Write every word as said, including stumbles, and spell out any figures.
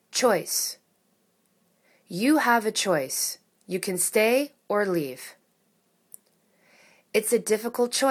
Choice. You have a choice. You can stay or leave. It's a difficult choice.